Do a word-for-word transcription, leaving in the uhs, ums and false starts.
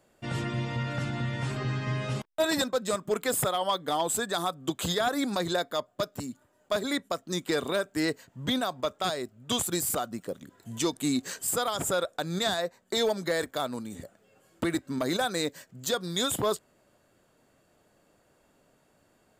जनपद जौनपुर के सरावा गांव से जहां दुखियारी महिला का पति पहली पत्नी के रहते बिना बताए दूसरी शादी कर ली, जो कि सरासर अन्याय एवं गैर कानूनी है। पीड़ित महिला ने जब न्यूज़ फर्स्ट